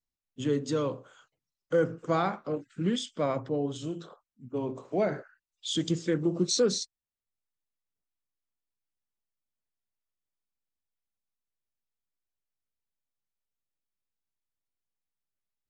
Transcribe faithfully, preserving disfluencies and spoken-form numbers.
je vais dire, un pas en plus par rapport aux autres. Donc, ouais, ce qui fait beaucoup de sens.